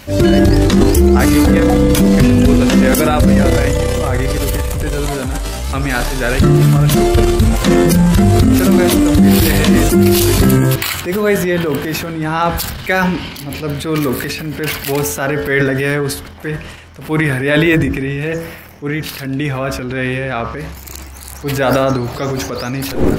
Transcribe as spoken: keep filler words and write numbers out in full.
आगे के लोकेशन बहुत अच्छे हैं। अगर आप यहाँ आएंगे तो आगे की लोकेशन पे जरूर जाना। हम यहाँ से जा रहे हैं क्योंकि हमारा चलो गाइस तो मिलते हैं। देखो गाइस ये लोकेशन यहाँ का मतलब जो लोकेशन पे बहुत सारे पेड़ लगे हैं उस पे तो पूरी हरियाली दिख रही है, पूरी ठंडी हवा चल रही है यहाँ पे, कुछ ज़्यादा धूप का कुछ पता नहीं चल रहा।